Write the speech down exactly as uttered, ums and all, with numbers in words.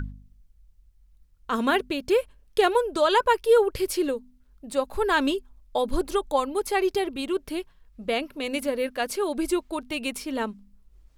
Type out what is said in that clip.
আমার পেটে কেমন দলা পাকিয়ে উঠেছিল যখন আমি অভদ্র কর্মচারীটার বিরুদ্ধে ব্যাঙ্ক ম্যানেজারের কাছে অভিযোগ করতে গেছিলাম।